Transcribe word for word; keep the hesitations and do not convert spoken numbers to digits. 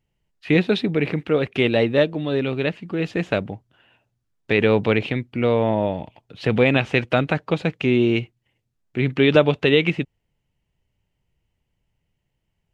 Sí, eso sí, por ejemplo, es que la idea como de los gráficos es esa, po. Pero, por ejemplo, se pueden hacer tantas cosas que, por ejemplo, yo te apostaría que si